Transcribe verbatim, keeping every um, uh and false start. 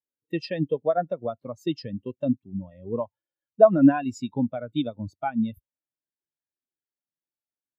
settecentoquarantaquattro a seicentottantuno euro. Da un'analisi comparativa con Spagna e